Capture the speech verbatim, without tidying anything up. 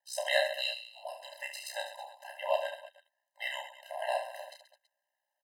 సమయానికి వంటలు తెచ్చిచ్చినందుకు ధన్యవాదాలు. నేను మీ ద్వారా